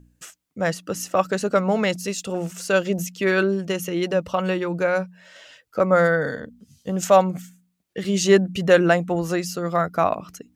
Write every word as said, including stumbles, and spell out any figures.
Ben, c'est pas si fort que ça comme mot, mais tu sais, je trouve ça ridicule d'essayer de prendre le yoga comme un, une forme rigide puis de l'imposer sur un corps, tu sais.